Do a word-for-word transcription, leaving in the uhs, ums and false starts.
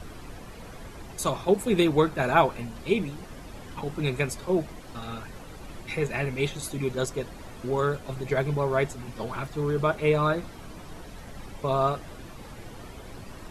So hopefully they work that out, and maybe, hoping against hope, uh, his animation studio does get more of the Dragon Ball rights and we don't have to worry about A I. But